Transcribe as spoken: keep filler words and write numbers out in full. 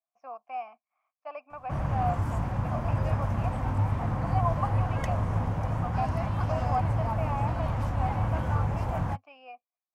से होते हैं। चल एक मैं क्वेश्चन टीचर होती है, तुमने होमवर्क क्यों नहीं किया? तो कहते हैं अगर व्हाट्सएप पे आया है तो उसका काम नहीं करना चाहिए।